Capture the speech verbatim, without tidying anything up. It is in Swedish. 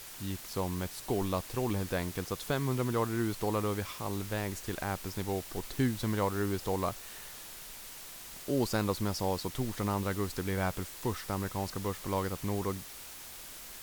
gick som ett skållatroll helt enkelt. Så att femhundra miljarder U S-dollar, då är vi halvvägs till Apples nivå på tusen miljarder U S-dollar. Och sen då som jag sa, så torsdagen andra augusti blev Apple första amerikanska börsbolaget att nå då